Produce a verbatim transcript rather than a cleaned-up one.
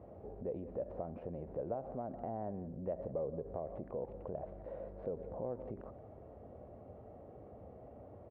the if that function is the last one, and that's about the particle class. So particle